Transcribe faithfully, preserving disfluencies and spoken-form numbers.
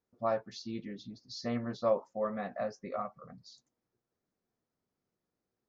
Supply procedures use the same result format as the operands.